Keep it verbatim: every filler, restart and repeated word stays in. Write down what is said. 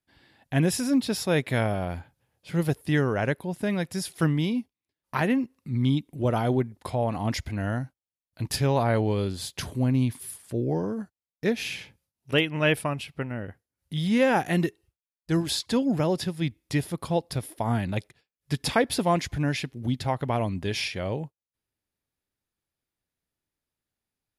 And this isn't just like a sort of a theoretical thing. Like this, for me, I didn't meet what I would call an entrepreneur until I was twenty-four-ish. Late in life entrepreneur. Yeah, and they're still relatively difficult to find. Like the types of entrepreneurship we talk about on this show,